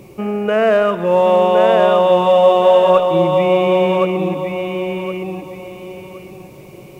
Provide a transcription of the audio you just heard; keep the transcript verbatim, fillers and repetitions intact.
غائبين